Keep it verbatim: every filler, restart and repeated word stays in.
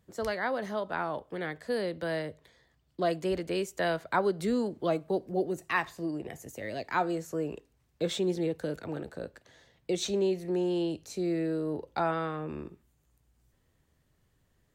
So, like, I would help out when I could, but, like, day-to-day stuff, I would do, like, what, what was absolutely necessary. Like, obviously, if she needs me to cook, I'm going to cook. If she needs me to, um,